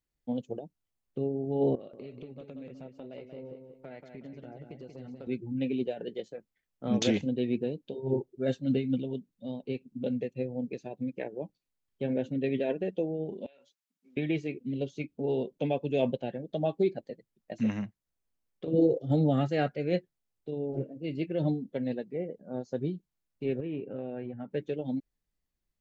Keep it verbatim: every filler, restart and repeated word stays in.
उन्होंने छोड़ा। तो वो एक दो का तो मेरे साथ साला एक का एक्सपीरियंस रहा है कि जैसे हम कभी घूमने के लिए जा रहे थे, जैसे अ, जी। वैष्णो देवी गए, तो वैष्णो देवी मतलब वो अ, एक बंदे थे, वो उनके साथ में क्या हुआ कि हम वैष्णो देवी जा रहे थे, तो वो अ, बीड़ी से मतलब सी वो तंबाकू जो आप बता रहे हैं वो तंबाकू ही खाते थे ऐसे। हम्म। तो हम वहां से आते हुए तो ऐसे जिक्र हम करने लग गए अ, सभी कि भाई अ, यहाँ पे चलो हम